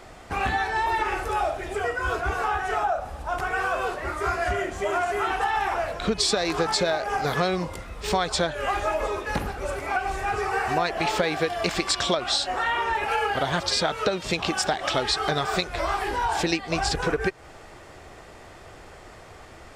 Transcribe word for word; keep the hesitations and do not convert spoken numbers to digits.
Could say that uh, the home fighter might be favoured if it's close, but I have to say I don't think it's that close, and I think Philippe needs to put a bit